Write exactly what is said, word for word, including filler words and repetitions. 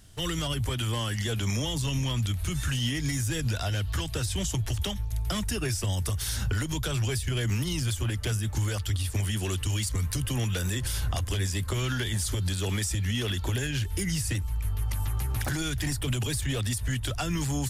Dans le Marais Poitevin, il y a de moins en moins de peupliers. Les aides à la plantation sont pourtant intéressantes. Le bocage bressurais mise sur les classes découvertes qui font vivre le tourisme tout au long de l'année. Après les écoles, ils souhaitent désormais séduire les collèges et lycées. Le télescope de Bressuire dispute à nouveau